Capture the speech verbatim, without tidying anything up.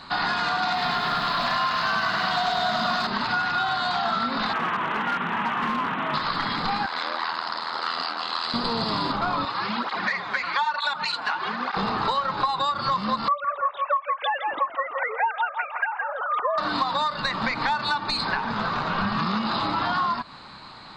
Despejar la pista. Por favor, los Por favor, despejar la pista.